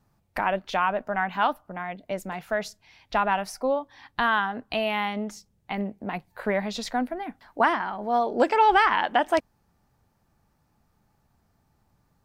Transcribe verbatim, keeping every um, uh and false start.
got a job at Bernard Health. Bernard is my first job out of school, um, and and my career has just grown from there. Wow. Well, look at all that. That's like